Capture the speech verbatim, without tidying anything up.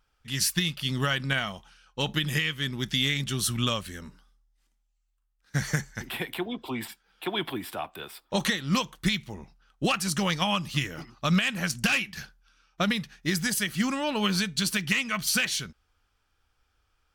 is thinking right now, up in heaven with the angels who love him. can, can we please, can we please stop this? Okay, look, people, what is going on here? A man has died. I mean, is this a funeral or is it just a gang obsession?